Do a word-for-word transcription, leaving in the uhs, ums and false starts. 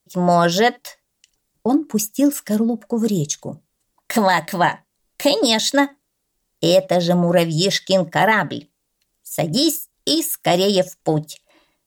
Может...» Он пустил скорлупку в речку. «Ква-ква! Конечно! Это же муравьишкин корабль! Садись и скорее в путь!